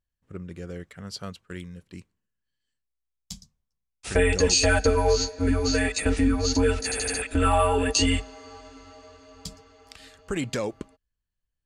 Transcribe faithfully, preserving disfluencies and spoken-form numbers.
put them together. It kind of sounds pretty nifty. Fate and shadows, music infused with technology. Pretty dope.